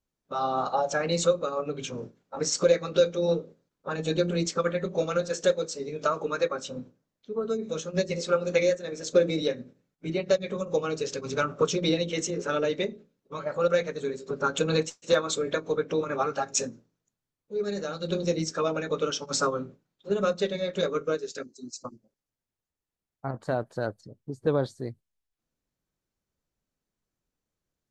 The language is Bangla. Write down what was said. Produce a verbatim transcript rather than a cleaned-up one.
বা চাইনিজ হোক বা অন্য কিছু হোক। আমি বিশেষ করে এখন তো একটু মানে যদিও একটু রিচ খাবারটা একটু কমানোর চেষ্টা করছি, কিন্তু তাও কমাতে পারছি না। কি বলতো, ওই পছন্দের জিনিসগুলোর মধ্যে দেখা যাচ্ছে না, বিশেষ করে বিরিয়ানি। বিরিয়ানিটা আমি একটু কমানোর চেষ্টা করছি, কারণ প্রচুর বিরিয়ানি খেয়েছি সারা লাইফে এবং এখনো প্রায় খেতে চলেছি। তো তার জন্য দেখছি যে আমার শরীরটা খুব একটু মানে ভালো থাকছে না। ওই মানে জানো তো তুমি যে রিচ খাবার মানে কতটা সমস্যা হয়, তো জন্য ভাবছি এটাকে একটু অ্যাভয়েড করার চেষ্টা করছি রিচ খাবার। আচ্ছা আচ্ছা আচ্ছা, বুঝতে পারছি।